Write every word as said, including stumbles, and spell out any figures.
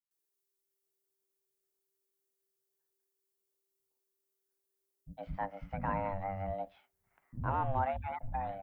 İstatistik aynen rezillik. Ama Mourinho hep böyle.